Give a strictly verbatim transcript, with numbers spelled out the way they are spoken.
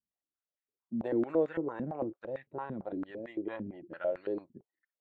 De una u otra manera los tres estaban aprendiendo inglés, literalmente.